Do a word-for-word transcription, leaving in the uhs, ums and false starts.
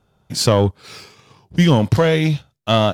So we gonna pray uh,